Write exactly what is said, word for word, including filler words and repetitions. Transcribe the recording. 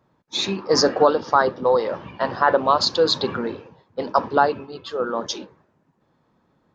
She is a qualified lawyer and had a master's degree in applied meteorology.